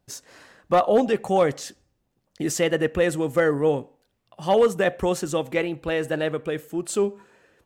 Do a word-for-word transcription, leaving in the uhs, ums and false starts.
But on the court, you said that the players were very raw. How was that process of getting players that never play futsal